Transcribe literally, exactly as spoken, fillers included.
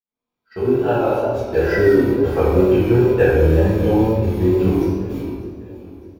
Schultern ist der schönste Verwirklichung der Millennium-Entwicklungsziele.